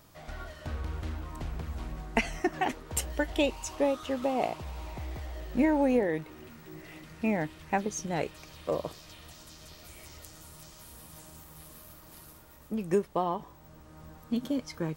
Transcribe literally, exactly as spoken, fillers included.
Tipper can't scratch your back. You're weird. Here, have a snake. Oh. You goofball. He can't scratch